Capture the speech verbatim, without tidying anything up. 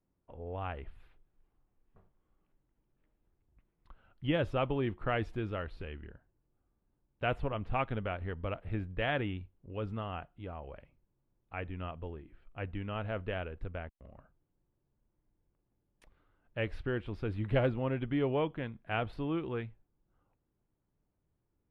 life. Yes, I believe Christ is our Savior. That's what I'm talking about here. But his daddy was not Yahweh. I do not believe. I do not have data to back more. X Spiritual says, you guys wanted to be awoken. Absolutely.